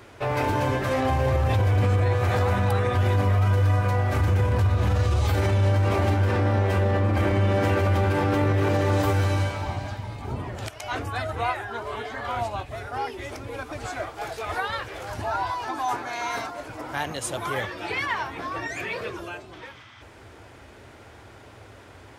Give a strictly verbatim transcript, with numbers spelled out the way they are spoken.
Madness up here. Yeah.